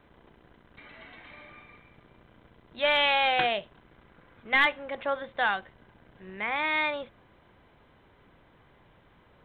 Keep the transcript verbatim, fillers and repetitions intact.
Yay! Now I can control this dog. Man, he's